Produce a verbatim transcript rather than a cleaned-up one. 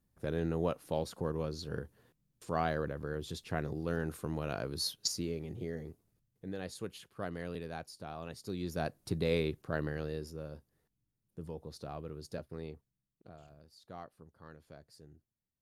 I didn't know what false chord was or fry or whatever. I was just trying to learn from what I was seeing and hearing. And then I switched primarily to that style, and I still use that today primarily as the the vocal style, but it was definitely uh, Scott from Carnifex and